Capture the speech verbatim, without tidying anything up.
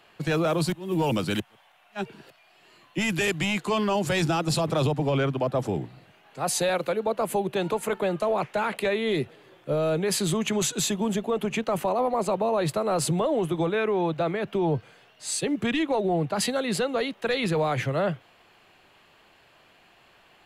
Era o segundo gol, mas ele... E de bico não fez nada, só atrasou pro goleiro do Botafogo. Tá certo, ali o Botafogo tentou frequentar o ataque aí uh, nesses últimos segundos enquanto o Tita falava, mas a bola está nas mãos do goleiro Dameto sem perigo algum. Tá sinalizando aí três, eu acho, né?